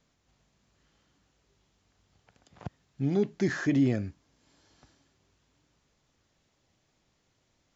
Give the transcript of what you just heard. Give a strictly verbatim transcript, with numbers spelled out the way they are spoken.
ну ты хрен